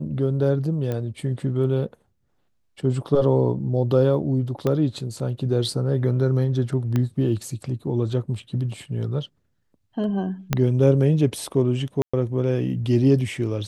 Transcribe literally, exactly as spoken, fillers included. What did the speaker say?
gönderdim yani. Çünkü böyle çocuklar o modaya uydukları için sanki dershaneye göndermeyince çok büyük bir eksiklik olacakmış gibi düşünüyorlar. Hı hı. Göndermeyince psikolojik olarak böyle geriye düşüyorlar